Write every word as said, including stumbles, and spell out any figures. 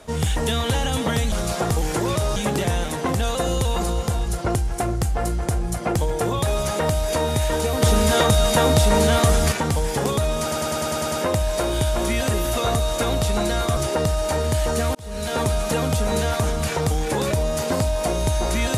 Don't let them bring you down, no. Don't you know, don't you know? Beautiful, don't you know? Don't you know, don't you know?